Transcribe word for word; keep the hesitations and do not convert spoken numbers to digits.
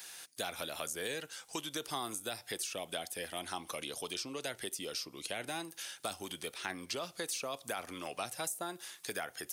در حال حاضر حدود پانزده پتشاپ در تهران همکاری خودشون رو در پتیا شروع کردند و حدود پنجاه پتشاپ در نوبت هستند که در پتیا